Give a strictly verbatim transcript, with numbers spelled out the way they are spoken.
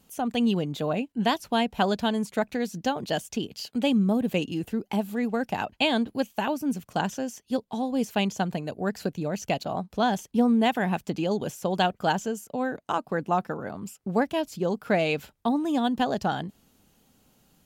something you enjoy? That's why Peloton instructors don't just teach. They motivate you through every workout. And with thousands of classes, you'll always find something that works with your schedule. Plus, you'll never have to deal with sold-out classes or awkward locker rooms. Workouts you'll crave, only on Peloton.